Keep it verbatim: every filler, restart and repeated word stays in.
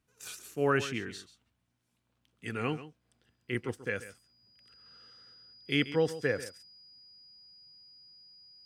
four-ish years. You know? April fifth. April fifth.